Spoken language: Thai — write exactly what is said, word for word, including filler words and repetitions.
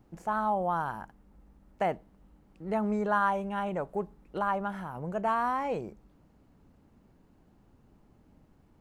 เศร้าอ่ะแต่ยังมีไลน์ไงเดี๋ยวกูไลน์มาหามึงก็ได้